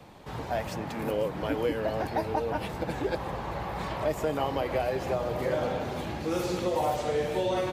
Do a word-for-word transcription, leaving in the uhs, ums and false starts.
I actually do know my way around here a little bit. I send all my guys down here. So this is the walkway. Full length.